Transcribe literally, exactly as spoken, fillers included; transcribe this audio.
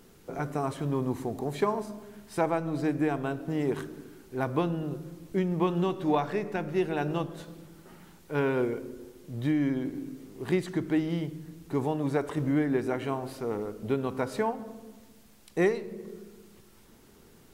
internationaux nous font confiance, ça va nous aider à maintenir la bonne, une bonne note ou à rétablir la note euh, du risque pays que vont nous attribuer les agences de notation. Et